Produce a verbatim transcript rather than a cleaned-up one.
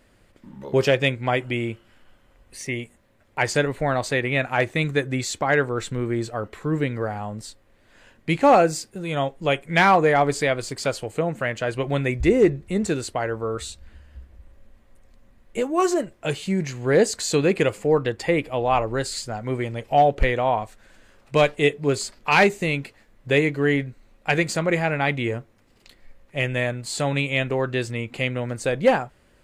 which I think might be... See, I said it before and I'll say it again. I think that these Spider-Verse movies are proving grounds because, you know, like now they obviously have a successful film franchise, but when they did Into the Spider-Verse, it wasn't a huge risk, so they could afford to take a lot of risks in that movie, and they all paid off. But it was, I think they agreed, I think somebody had an idea, and then Sony and or Disney came to them and said, yeah,